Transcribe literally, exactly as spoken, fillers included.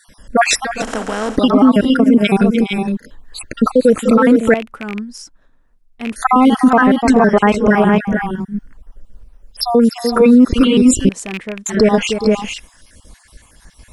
Brush with a well-beaten egg, sprinkle with fine breadcrumbs, and fry hard to a light light brown. Place green peas in the center of the dish.